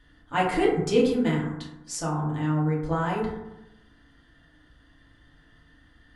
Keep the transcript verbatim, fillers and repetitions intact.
"I couldn't dig him out," Solomon Owl replied.